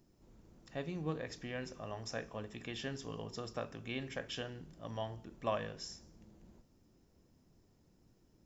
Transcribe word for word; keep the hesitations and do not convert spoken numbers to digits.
having work experience alongside qualifications will also start to gain traction among employers